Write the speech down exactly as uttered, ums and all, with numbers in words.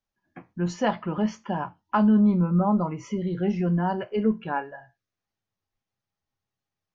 Le cercle resta anonymement dans les séries régionales et locales.